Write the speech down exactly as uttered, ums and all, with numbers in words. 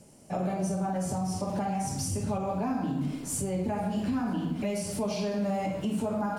Organizowane są spotkania z psychologami, z prawnikami. My stworzymy informacyjne